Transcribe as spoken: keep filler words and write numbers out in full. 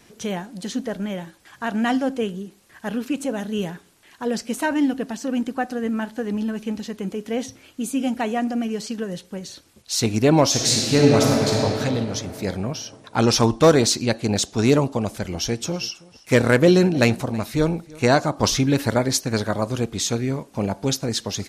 Chea, Josu Ternera, Arnaldo Otegui, a Rufi Echevarría, a los que saben lo que pasó el veinticuatro de marzo de mil novecientos setenta y tres y siguen callando medio siglo después. Seguiremos exigiendo hasta que se congelen los infiernos a los autores y a quienes pudieron conocer los hechos que revelen la información que haga posible cerrar este desgarrador episodio con la puesta a disposición